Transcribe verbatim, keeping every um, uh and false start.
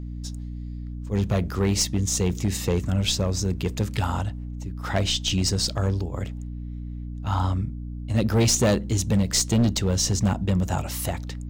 For it is by grace we've been saved through faith, not ourselves, the gift of God, through Christ Jesus our Lord. Um, and that grace that has been extended to us has not been without effect.